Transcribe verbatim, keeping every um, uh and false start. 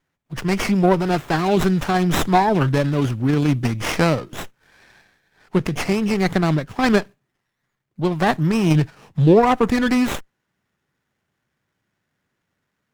which makes you more than a thousand times smaller than those really big shows. With the changing economic climate, will that mean more opportunities